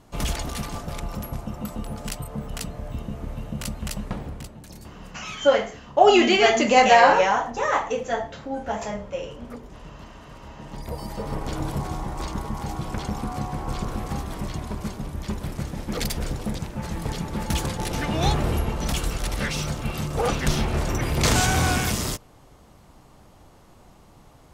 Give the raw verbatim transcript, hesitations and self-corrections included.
So it's oh, you did it together? Scarier. Yeah, it's a two-person thing.